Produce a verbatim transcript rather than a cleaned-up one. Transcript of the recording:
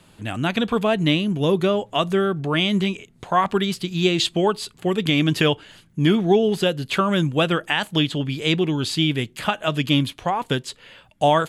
Now, I'm not going to provide name, logo, other branding properties to E A Sports for the game until new rules that determine whether athletes will be able to receive a cut of the game's profits are